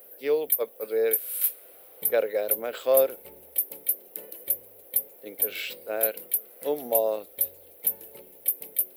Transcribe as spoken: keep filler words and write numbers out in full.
aquilo para poder carregar mejor. Tem que ajustar o mod